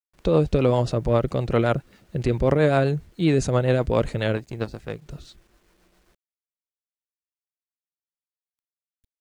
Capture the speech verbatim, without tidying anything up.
Todo esto lo vamos a poder controlar en tiempo real y de esa manera poder generar distintos efectos.